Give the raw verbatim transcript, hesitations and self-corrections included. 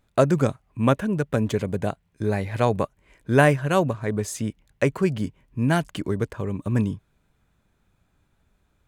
ꯑꯗꯨꯒ ꯃꯊꯪꯗ ꯄꯟꯖꯔꯕꯗ ꯂꯥꯏ ꯍꯔꯥꯎꯕ ꯂꯥꯏ ꯍꯔꯥꯎꯕ ꯍꯥꯏꯕꯁꯤ ꯑꯩꯈꯣꯏꯒꯤ ꯅꯥꯠꯀꯤ ꯑꯣꯏꯕ ꯊꯧꯔꯝ ꯑꯃꯅꯤ꯫